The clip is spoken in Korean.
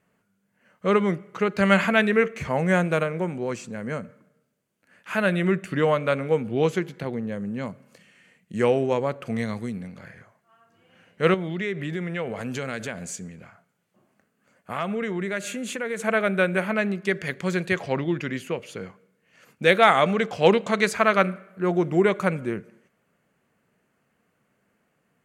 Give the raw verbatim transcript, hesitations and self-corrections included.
여러분, 그렇다면 하나님을 경외한다는 건 무엇이냐면, 하나님을 두려워한다는 건 무엇을 뜻하고 있냐면요, 여호와와 동행하고 있는 거예요. 여러분, 우리의 믿음은요 완전하지 않습니다. 아무리 우리가 신실하게 살아간다는데 하나님께 백 퍼센트의 거룩을 드릴 수 없어요. 내가 아무리 거룩하게 살아가려고 노력한들